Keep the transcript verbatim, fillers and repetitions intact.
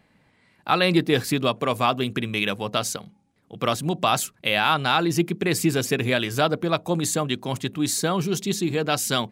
além de ter sido aprovado em primeira votação. O próximo passo é a análise que precisa ser realizada pela Comissão de Constituição, Justiça e Redação,